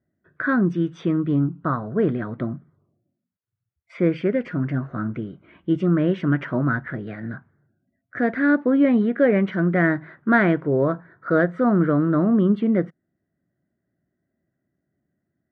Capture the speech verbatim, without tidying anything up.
抗击清兵，保卫辽东。此时的崇祯皇帝已经没什么筹码可言了，可他不愿一个人承担卖国和纵容农民军的